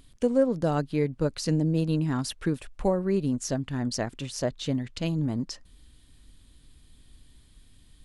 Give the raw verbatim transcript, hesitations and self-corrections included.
The little dog-eared books in the meeting house proved poor reading sometimes after such entertainment.